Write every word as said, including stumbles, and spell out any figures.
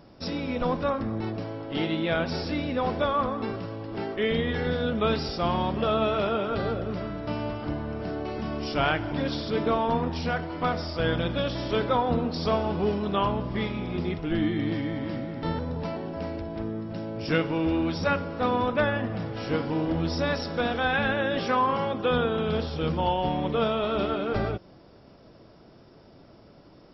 Si longtemps, il y a si longtemps, il me semble, chaque seconde, chaque parcelle de seconde sans vous n'en finit plus. Je vous attendais, je vous espérais, gens de ce monde.